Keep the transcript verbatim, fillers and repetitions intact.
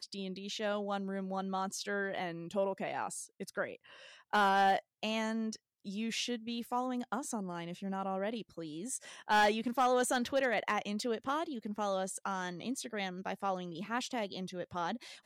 D and D show, one room, one monster, and total chaos. It's great. Uh, and you should be following us online if you're not already, please. Uh, you can follow us on Twitter at, at IntuitPod. You can follow us on Instagram by following the hashtag IntuitPod.